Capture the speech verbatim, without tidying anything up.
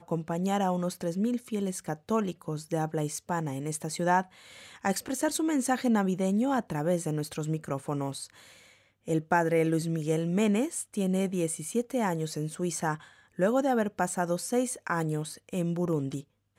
acompañar a unos tres mil fieles católicos de habla hispana en esta ciudad a expresar su mensaje navideño a través de nuestros micrófonos. El padre Luis Miguel Menes tiene diecisiete años en Suiza, luego de haber pasado seis años en Burundi.